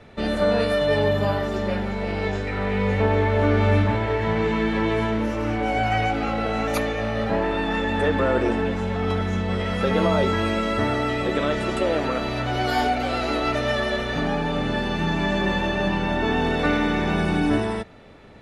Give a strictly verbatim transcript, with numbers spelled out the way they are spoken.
Hey, Brody. Say goodnight. Say goodnight to the camera.